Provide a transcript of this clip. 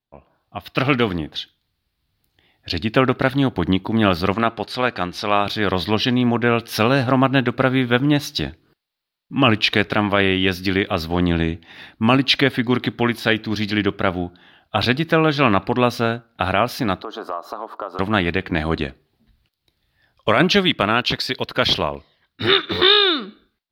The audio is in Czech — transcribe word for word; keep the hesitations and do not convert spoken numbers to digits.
a vtrhl dovnitř. Ředitel dopravního podniku měl zrovna po celé kanceláři rozložený model celé hromadné dopravy ve městě. Maličké tramvaje jezdily a zvonily, maličké figurky policajtů řídily dopravu a ředitel ležel na podlaze a hrál si na to, že zásahovka zrovna jede k nehodě. Oranžový panáček si odkašlal.